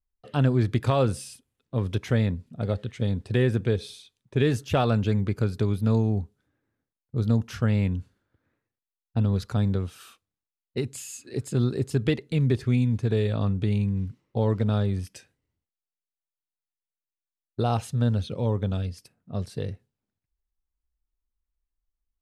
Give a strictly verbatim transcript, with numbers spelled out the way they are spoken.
And it was because of the train. I got the train. Today's a bit, today's challenging because there was no, there was no train. And it was kind of, it's, it's a, it's a bit in between today on being organized, last minute organized, I'll say.